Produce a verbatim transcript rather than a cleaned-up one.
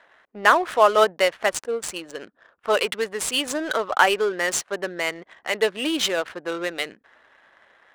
Now followed their festal season, for it was the season of idleness for the men and of leisure for the women.